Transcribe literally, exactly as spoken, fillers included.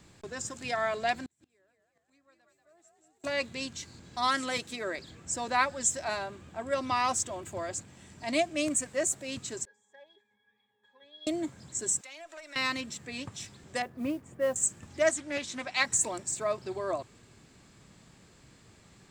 So this will be our eleventh year. We were the first flag beach on Lake Erie. So that was um, a real milestone for us. And it means that this beach is a safe, clean, sustainably managed beach that meets this designation of excellence throughout the world.